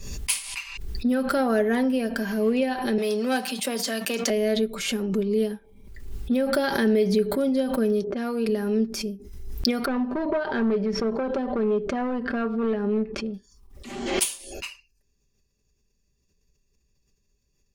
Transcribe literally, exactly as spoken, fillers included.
Nyoka wa rangi ya kahawia ameinua kichwa chake tayari kushambulia. Nyoka amejikunja kwenye tawi la mti. Nyoka mkubwa amejisokota kwenye tawi kavu la mti.